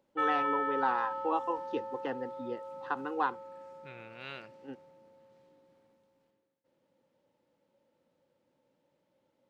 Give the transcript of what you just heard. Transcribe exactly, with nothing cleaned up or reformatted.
แรงลงเวลาเพราะว่าเขาเขียนโปรแกรมกันทีทำทั้งวันอืม